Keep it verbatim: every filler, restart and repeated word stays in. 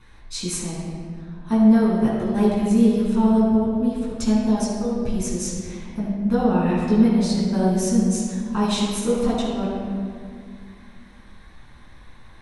She said, I know that the light vizier your father bought me for ten thousand gold pieces, and though I have diminished in value since, I should still fetch a lot